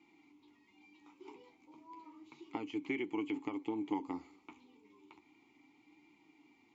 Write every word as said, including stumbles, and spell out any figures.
а четыре против картон тока.